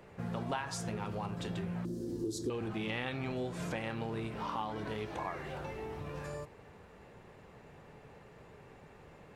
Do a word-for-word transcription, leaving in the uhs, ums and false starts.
The last thing I wanted to do was go to the annual family holiday party.